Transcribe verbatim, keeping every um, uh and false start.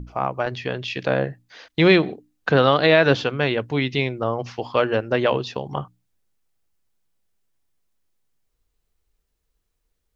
法完全取代，因为可能 A I 的审美也不一定能符合人的要求嘛。